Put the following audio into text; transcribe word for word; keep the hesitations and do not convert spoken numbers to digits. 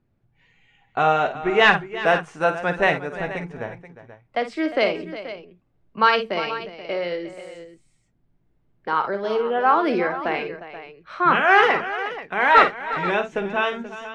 Uh, but yeah, that's that's my thing. That's my thing today. That's your thing. My thing is not related at all to your thing. Huh. All right. All right. You know, sometimes